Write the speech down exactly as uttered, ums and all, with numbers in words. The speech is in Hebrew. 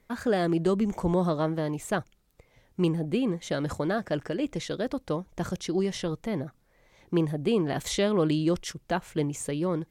אך להעמידו במקומו הרם והניסה. מן הדין שהמכונה הכלכלית תשרת אותו תחת שהוא ישרתנה. מן הדין לאפשר לו להיות שותף לניסיון